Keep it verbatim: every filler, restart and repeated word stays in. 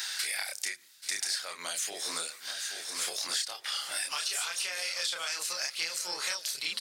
ja, dit, dit is gewoon mijn volgende, mijn volgende, volgende stap. Had, je, had jij zeg maar, heel veel, heb je heel veel geld verdiend